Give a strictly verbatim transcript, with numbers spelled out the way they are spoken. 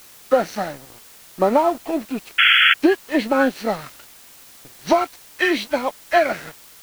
Perfect. Maar nou komt het. Dit is mijn vraag. Wat is nou erger?